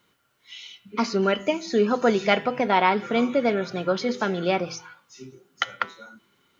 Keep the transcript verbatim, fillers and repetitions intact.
A su muerte, su hijo Policarpo quedará al frente de los negocios familiares.